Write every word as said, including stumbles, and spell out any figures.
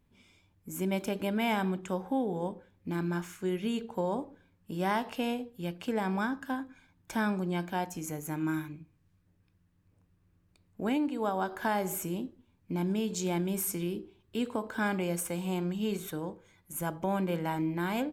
Zimetegemea mto huo na mafuriko yake ya kila mwaka tangu nyakati za zamani. Wengi wa wakazi na miji ya Misri iko kando ya sehemu hizo za bonde la Nile